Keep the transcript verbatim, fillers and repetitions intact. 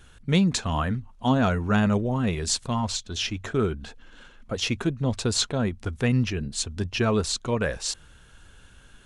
Meantime, Io ran away as fast as she could, but she could not escape the vengeance of the jealous goddess.